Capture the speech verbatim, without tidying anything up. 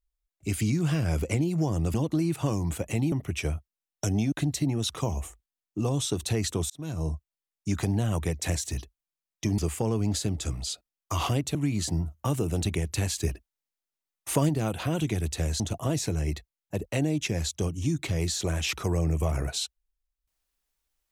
If you have any one of not leave home for any temperature, a new continuous cough, loss of taste or smell, you can now get tested. Do the following symptoms. A high to reason other than to get tested. Find out how to get a test to isolate at nhs dot uk slash coronavirus.